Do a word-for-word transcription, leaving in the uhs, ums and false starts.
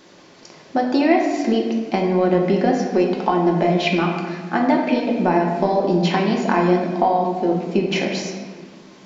Materials slipped and were the biggest weight on the benchmark, underpinned by a fall in Chinese iron ore futures.